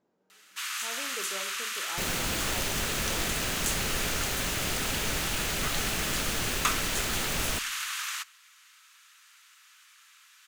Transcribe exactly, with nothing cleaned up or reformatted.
Having the gumption to ask for clarification.